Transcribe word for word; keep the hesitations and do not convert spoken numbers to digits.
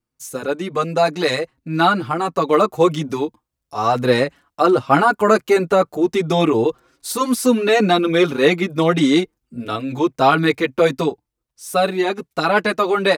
ಸರದಿ ಬಂದಾಗ್ಲೇ ನಾನ್ ಹಣ ತಗೊಳಕ್ ಹೋಗಿದ್ದು, ಆದ್ರೆ ಅಲ್ಲ್ ಹಣ ಕೊಡಕ್ಕೇಂತ ಕೂತಿದ್ದೋರು ಸುಮ್ಸುಮ್ನೇ ನನ್ ಮೇಲ್ ರೇಗಿದ್ನೋಡಿ ನಂಗೂ ತಾಳ್ಮೆ ಕೆಟ್ಟೋಯ್ತು, ಸರ್ಯಾಗ್ ತರಾಟೆ ತಗೊಂಡೆ.